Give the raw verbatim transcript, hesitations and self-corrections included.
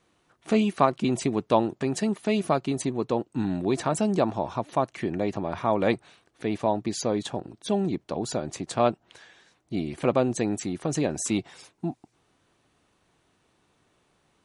非法建設活動，並稱非法建設活動唔會產生任何合法權利同埋效力，菲方必須從中業島上撤出。而菲律賓政治分析人士